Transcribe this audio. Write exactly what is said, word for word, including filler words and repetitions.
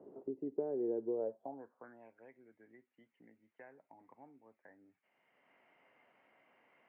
Participa à l'élaboration des premières règles de l'éthique médicale en Grande-Bretagne.